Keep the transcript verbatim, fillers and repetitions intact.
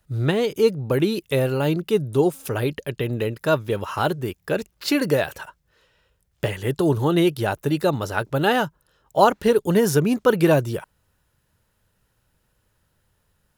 मैं एक बड़ी एयरलाइन के दो फ़्लाइट अटेंडेंट का व्यवहार देख कर चिढ़ गया था। पहले तो उन्होंने एक यात्री का मज़ाक बनाया और फिर उन्हें ज़मीन पर गिरा दिया।